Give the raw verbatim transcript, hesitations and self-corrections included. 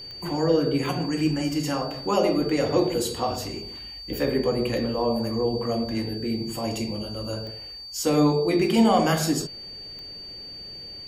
quarrel and you haven't really made it up, well, it would be a hopeless party if everybody came along and they were all grumpy and had been fighting one another. So we begin our masses